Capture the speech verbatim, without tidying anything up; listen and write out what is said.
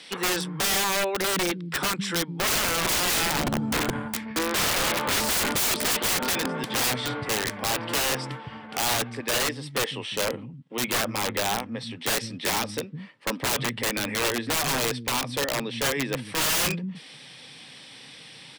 this bald-headed country boy. It's the Josh Terry Podcast. Uh, today is a special show. We got my guy, Mister Jason Johnson from Project K nine Hero, who's not only a sponsor on the show, he's a friend.